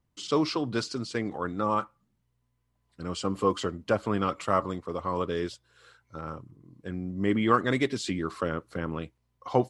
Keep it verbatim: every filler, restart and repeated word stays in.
social distancing or not, I know some folks are definitely not traveling for the holidays, um, and maybe you aren't going to get to see your fam- family. Hope